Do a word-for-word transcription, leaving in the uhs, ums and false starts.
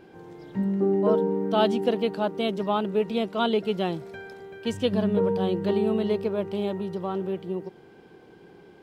और ताजी करके खाते हैं। जवान बेटियां कहाँ लेके जाएं, किसके घर में बैठाएं? गलियों में लेके बैठे हैं अभी जवान बेटियों को।